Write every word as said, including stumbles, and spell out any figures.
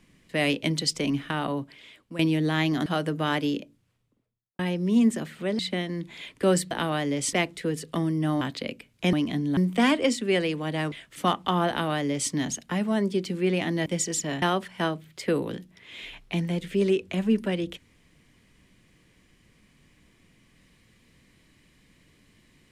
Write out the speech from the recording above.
Very interesting how when you're lying on how the body, by means of relation, goes our list back to its own logic. And that is really what I, for all our listeners, I want you to really understand this is a self-help tool and that really everybody can